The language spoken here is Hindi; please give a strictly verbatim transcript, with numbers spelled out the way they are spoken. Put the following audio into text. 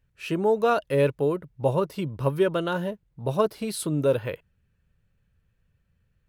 शिमोगा एयरपोर्ट बहुत ही भव्य बना है, बहुत ही सुंदर है।